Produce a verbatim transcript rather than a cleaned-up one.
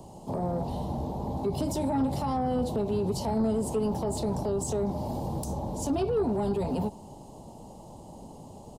or your kids are going to college, maybe retirement is getting closer and closer. So maybe you're wondering if